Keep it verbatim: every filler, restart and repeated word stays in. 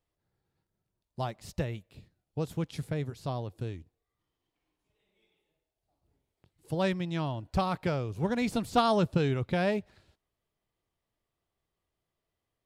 Like steak. What's what's your favorite solid food? Filet mignon, tacos. We're going to eat some solid food, okay?